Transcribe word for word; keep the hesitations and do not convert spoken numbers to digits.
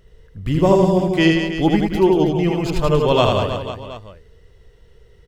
বিবাহ হোমকে পবিত্র অগ্নি অনুষ্ঠানও বলা হয়।